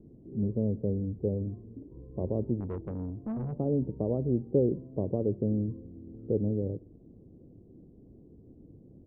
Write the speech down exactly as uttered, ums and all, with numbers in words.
你刚才声音跟宝宝自己的声音，然后他发现宝宝其实对宝宝的声音的那个